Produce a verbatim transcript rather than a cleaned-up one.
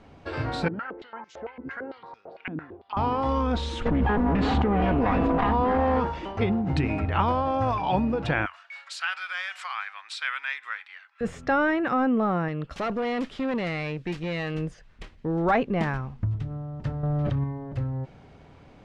Ah, sweet mystery of life. Ah, indeed. Ah, on the town. Saturday at five on Serenade Radio. The Stein Online Clubland Q and A begins right now.